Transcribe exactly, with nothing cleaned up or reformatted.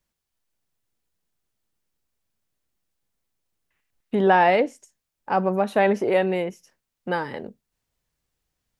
Vielleicht, aber wahrscheinlich eher nicht. Nein.